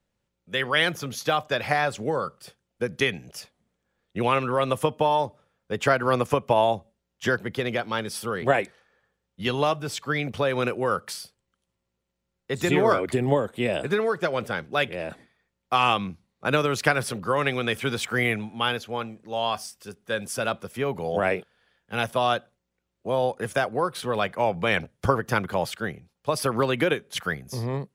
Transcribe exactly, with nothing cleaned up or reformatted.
They ran some stuff that has worked that didn't. You want them to run the football? They tried to run the football. Jerick McKinnon got minus three. Right. You love the screenplay when it works. It didn't Zero. work. It didn't work, yeah. It didn't work that one time. Like, yeah. um, I know there was kind of some groaning when they threw the screen, minus one loss to then set up the field goal. Right. And I thought, well, if that works, we're like, oh, man, perfect time to call a screen. Plus, they're really good at screens. Mm-hmm.